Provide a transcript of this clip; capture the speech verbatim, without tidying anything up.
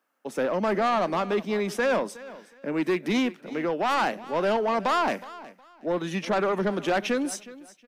We'll say, oh my God, I'm not making any sales. And we dig deep and we go, why? Well, they don't want to buy. Well, did you try to overcome objections?